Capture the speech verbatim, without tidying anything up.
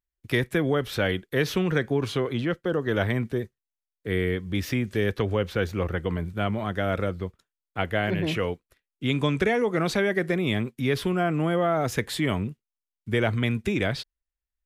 que este website es un recurso y yo espero que la gente eh, visite estos websites, los recomendamos a cada rato acá en uh-huh. el show. Y encontré algo que no sabía que tenían y es una nueva sección de las mentiras